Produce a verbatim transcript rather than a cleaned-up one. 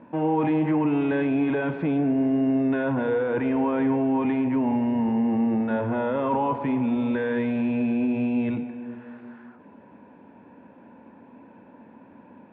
يولج الليل في النهار ويولج النهار في الليل